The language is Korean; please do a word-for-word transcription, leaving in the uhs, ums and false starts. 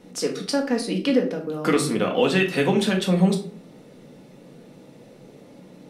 이제 부착할 수 있게 됐다고요. 그렇습니다. 어제 대검찰청 형